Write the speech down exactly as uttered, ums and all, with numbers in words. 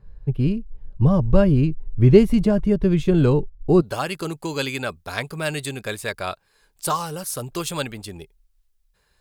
కి మా అబ్బాయి విదేశీ జాతీయత విషయంలో ఓ దారి కనుక్కోగలిగిన బ్యాంకు మేనేజర్ను కలిసాక చాలా సంతోషమనిపించింది.